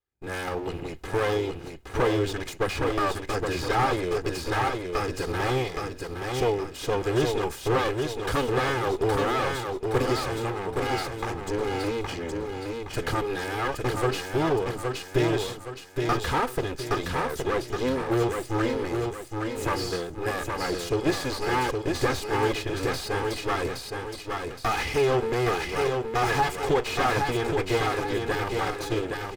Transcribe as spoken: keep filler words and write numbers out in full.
Now, when we pray, prayer is an expression of a desire, it's not a demand. So, so there is no threat. Come now or else. But he is saying, no, God, I do need you to come now. In verse four, there's a confidence that he has, right? You will free me from the net, right? So this is not desperation in a sense, right? A Hail Mary, a half-court shot at the end of the game when you're down by two.